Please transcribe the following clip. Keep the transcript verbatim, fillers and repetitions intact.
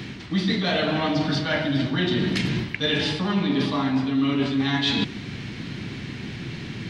We think that everyone's perspective is rigid, that it firmly defines their motives and actions.